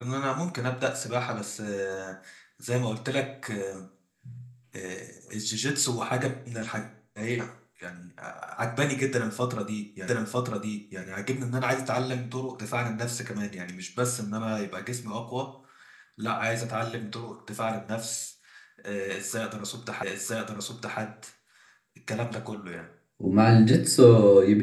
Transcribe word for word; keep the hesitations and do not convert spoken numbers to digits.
إن أنا ممكن أبدأ سباحة، بس آه، زي ما قلت لك، آه، آه، الجيجيتسو حاجة من الحاجات يعني عجباني جدا الفترة دي، يعني الفترة دي يعني عاجبني إن أنا عايز أتعلم طرق دفاع عن النفس كمان، يعني مش بس إن أنا يبقى جسمي أقوى، لا عايز أتعلم طرق دفاع عن النفس. آه، إزاي أقدر أصد حد، إزاي أقدر أصد حد، الكلام ده كله يعني. ومع الجيتسو